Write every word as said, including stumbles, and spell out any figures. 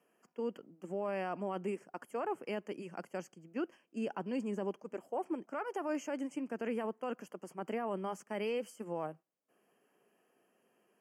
Тут двое молодых актеров, это их актерский дебют, и одну из них зовут Купер Хоффман. Кроме того, еще один фильм, который я вот только что посмотрела, но, скорее всего,